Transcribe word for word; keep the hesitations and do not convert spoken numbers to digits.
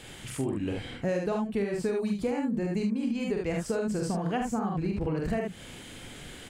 Foule. Euh, donc, euh, ce week-end, des milliers de personnes se sont rassemblées pour le traditionnel